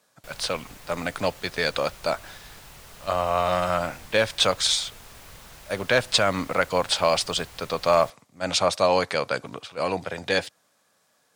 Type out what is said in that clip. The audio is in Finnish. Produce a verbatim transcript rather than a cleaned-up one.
että se on tämmöinen knoppitieto, että uh, Def Jux, ei kun Def Jam Records haastoi sitten, tota, mennä haastaa oikeuteen, kun se oli alun perin Def